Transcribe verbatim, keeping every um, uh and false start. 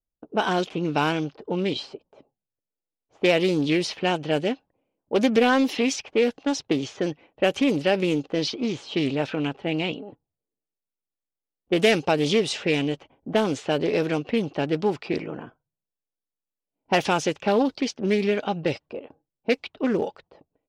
var allting varmt och mysigt. Stearinljus fladdrade och det brann friskt i öppna spisen för att hindra vinterns iskyla från att tränga in. Det dämpade ljusskenet dansade över de pyntade bokhyllorna. Här fanns ett kaotiskt myller av böcker, högt och lågt,